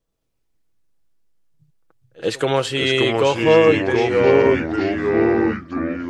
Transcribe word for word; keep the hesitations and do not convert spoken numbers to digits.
Es como Es si como cojo y si te cojo y digo... te digo,